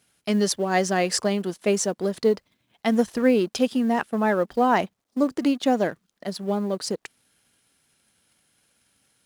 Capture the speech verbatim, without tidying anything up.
In this wise I exclaimed with face uplifted, and the three, taking that for my reply, looked at each other as one looks at